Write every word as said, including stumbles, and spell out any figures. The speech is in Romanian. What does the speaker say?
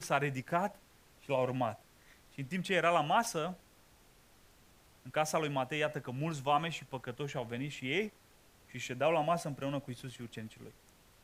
s-a ridicat și l-a urmat. Și în timp ce era la masă, în casa lui Matei, iată că mulți vameși și păcătoși au venit și ei și ședeau la masă împreună cu Iisus și ucenicii lui.